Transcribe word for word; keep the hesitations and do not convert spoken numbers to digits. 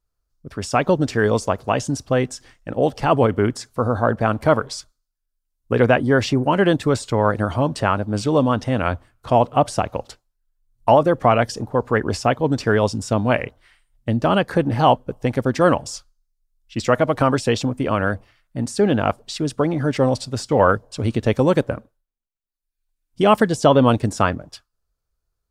with recycled materials like license plates and old cowboy boots for her hardbound covers. Later that year, she wandered into a store in her hometown of Missoula, Montana, called Upcycled. All of their products incorporate recycled materials in some way, and Donna couldn't help but think of her journals. She struck up a conversation with the owner, and soon enough, she was bringing her journals to the store so he could take a look at them. He offered to sell them on consignment.